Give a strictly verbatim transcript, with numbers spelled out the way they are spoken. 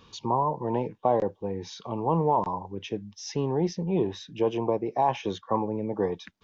A small, ornate fireplace on one wall which had seen recent use, judging by the ashes crumbling in the grate.